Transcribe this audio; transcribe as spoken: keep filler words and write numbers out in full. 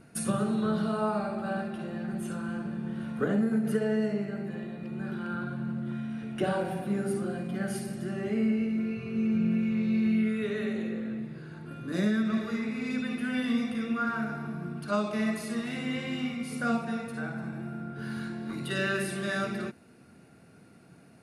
Spun my heart back in time, brand new day, I'm in the high. God, it feels like yesterday. Remember we've been drinking wine, talking, sing, stopping time. We just melt